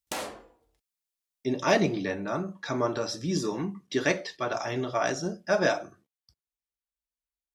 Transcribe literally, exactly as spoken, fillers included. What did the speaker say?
In einigen Ländern kann man das Visum direkt bei der Einreise erwerben.